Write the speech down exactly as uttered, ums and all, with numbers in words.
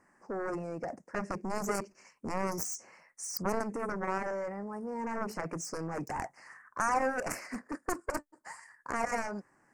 pool, you know, you got the perfect music, and you're just swimming through the water, and I'm like, man, I wish I could swim like that. I, I, um,